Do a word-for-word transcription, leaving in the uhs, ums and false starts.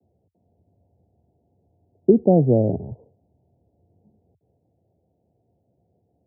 Étagère.